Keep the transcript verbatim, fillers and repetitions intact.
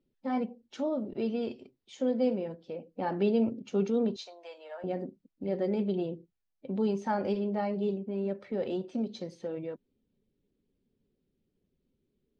Yani çoğu veli şunu demiyor ki, ya benim çocuğum için deniyor ya da ya da ne bileyim bu insan elinden geleni yapıyor, eğitim için söylüyor.